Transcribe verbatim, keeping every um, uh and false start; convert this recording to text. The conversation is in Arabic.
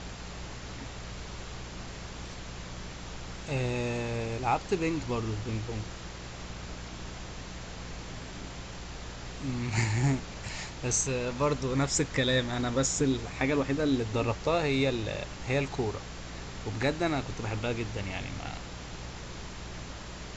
آه لعبت بينج برضو، بينج بونج. مم. بس برضو نفس الكلام، انا بس الحاجة الوحيدة اللي اتدربتها هي ال... هي الكورة، وبجد انا كنت بحبها جدا يعني. ما